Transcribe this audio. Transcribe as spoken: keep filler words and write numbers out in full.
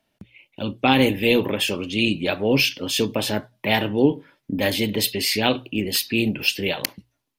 El pare veu ressorgir llavors el seu passat tèrbol d'agent especial i d'espia industrial.